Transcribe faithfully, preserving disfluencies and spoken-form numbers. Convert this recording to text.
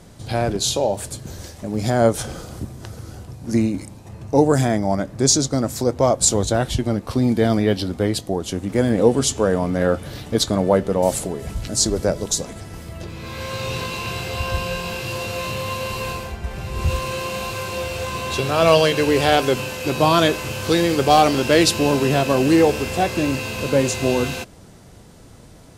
Pad is soft, and we have the overhang on it. This is going to flip up, so it's actually going to clean down the edge of the baseboard. So if you get any overspray on there, it's going to wipe it off for you. Let's see what that looks like. So not only do we have the, the bonnet cleaning the bottom of the baseboard, we have our wheel protecting the baseboard.